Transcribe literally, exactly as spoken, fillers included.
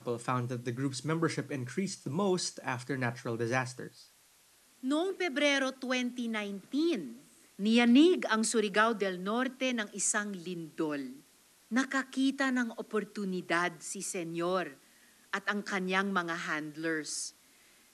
found that the group's membership increased the most after natural disasters. Noong Pebrero twenty nineteen, niyanig ang Surigao del Norte ng isang lindol. Nakakita ng oportunidad si Senyor at ang kanyang mga handlers.